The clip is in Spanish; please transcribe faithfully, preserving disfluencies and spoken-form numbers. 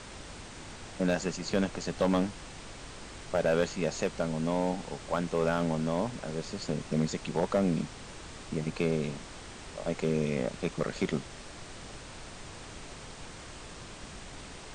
en las decisiones que se toman para ver si aceptan o no, o cuánto dan o no. A veces eh, también se equivocan y, y hay que hay que, hay que corregirlo.